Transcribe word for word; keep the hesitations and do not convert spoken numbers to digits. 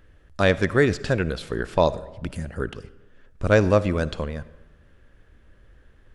"I have the greatest tenderness for your father," he began hurriedly, "but I love you, Antonia."